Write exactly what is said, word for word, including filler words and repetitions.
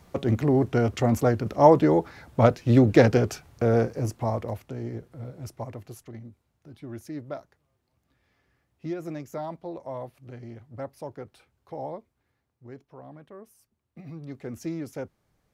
not include the translated audio, but you get it uh, as part of the uh, as part of the stream that you receive back. Here's an example of the WebSocket call with parameters. You can see you set